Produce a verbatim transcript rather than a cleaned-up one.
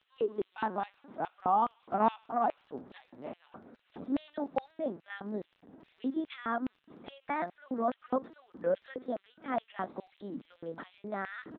ที่มีการไว้รับรองรับอร่อยถูกใจแน่นอนเมนูโป๊ะเด่งปลาหมึกวิธีทำเทแป้งปรุงรสครบสูตรรสกระเทียมพริกไทยกระโกกีลงในภาชนะ